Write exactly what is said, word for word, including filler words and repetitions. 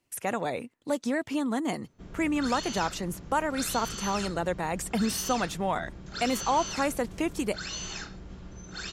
getaway, like European linen, premium luggage options, buttery soft Italian leather bags, and so much more. And is all priced at fifty to